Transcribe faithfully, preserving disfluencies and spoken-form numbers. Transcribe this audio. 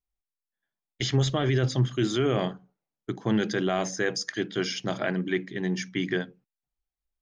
Ich muss mal wieder zum Frisör, bekundete Lars selbstkritisch nach einem Blick in den Spiegel.